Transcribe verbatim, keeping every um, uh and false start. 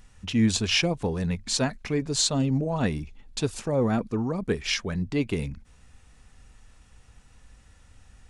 Use a shovel in exactly the same way to throw out the rubbish when digging.